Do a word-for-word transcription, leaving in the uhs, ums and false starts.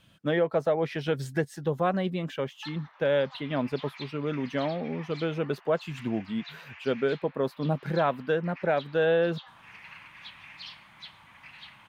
No i okazało się, że w zdecydowanej większości te pieniądze posłużyły ludziom, żeby, żeby spłacić długi, żeby po prostu naprawdę, naprawdę